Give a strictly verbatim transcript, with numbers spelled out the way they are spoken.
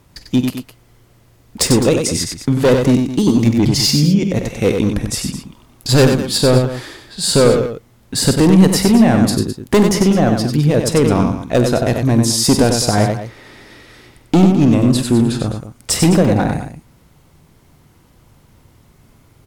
ikke teoretisk, hvad det egentlig vil sige at have empati. Så, så, så, så den her tilnærmelse, den tilnærmelse vi her taler om, altså at man sætter sig ind i en andens følelser, tænker jeg,